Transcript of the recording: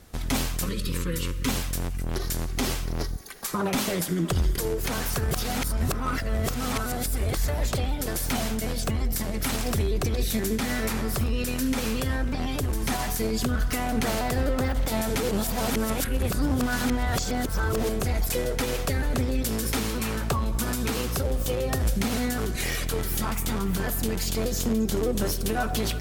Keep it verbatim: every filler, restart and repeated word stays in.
Richtig frisch. Von der Basement. Du verzeiht jetzt Marke, du musst es verstehen, das finde ich witzig, so wie dich im Blues, wie dem D R B. Du sagst, ich mach kein Battle Rap, denn du musst halt mein wie so mein Märchen fangen, setzt gebeten, redest du hier open wie zu viel. Du sagst dann was mit Stichen, du bist wirklich